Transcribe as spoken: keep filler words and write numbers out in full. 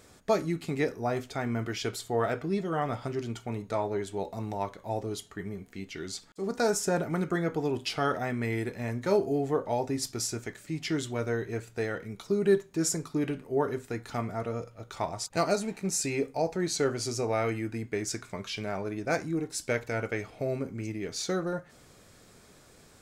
But you can get lifetime memberships for, I believe, around one hundred twenty dollars will unlock all those premium features. So with that said, I'm going to bring up a little chart I made and go over all these specific features, whether if they are included, disincluded, or if they come at a, a cost. Now, as we can see, all three services allow you the basic functionality that you would expect out of a home media server.